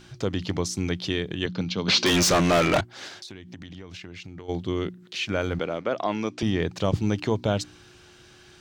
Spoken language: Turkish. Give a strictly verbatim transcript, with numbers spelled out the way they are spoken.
tabii ki basındaki yakın çalıştığı insanlarla, sürekli bilgi alışverişinde olduğu kişilerle beraber anlatıyı, etrafındaki o pers